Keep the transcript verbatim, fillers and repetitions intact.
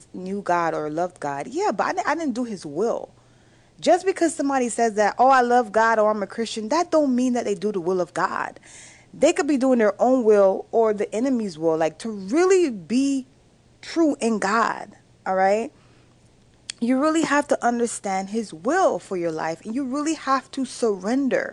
knew God or loved God. Yeah, but I, I didn't do his will. Just because somebody says that, oh, I love God or I'm a Christian, that don't mean that they do the will of God. They could be doing their own will or the enemy's will. Like, to really be true in God, all right? You really have to understand his will for your life. And you really have to surrender.